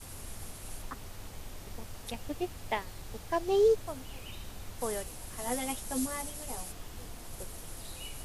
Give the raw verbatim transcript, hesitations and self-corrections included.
あ、逆でした。お金いい子の方よりも体が一回りぐらい大きい